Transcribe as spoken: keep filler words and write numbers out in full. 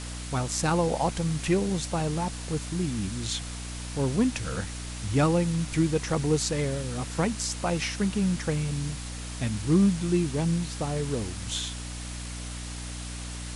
while sallow autumn fills thy lap with leaves, or winter, yelling through the troublous air, affrights thy shrinking train, and rudely rends thy robes.